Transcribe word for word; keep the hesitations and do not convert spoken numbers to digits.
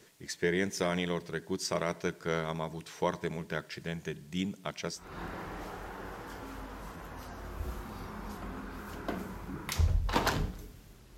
Experiența anilor trecuți arată că am avut foarte multe accidente din această...